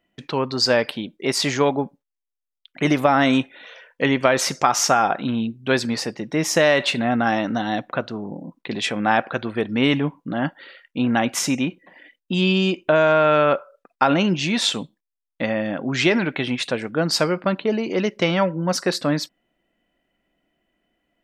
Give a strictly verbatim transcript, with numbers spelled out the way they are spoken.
de todos é que esse jogo ele vai, ele vai se passar em dois mil e setenta e sete, né, na, na época do que eles chamam na época do vermelho, né, em Night City. E uh, além disso, é, o gênero que a gente está jogando, Cyberpunk, ele, ele tem algumas questões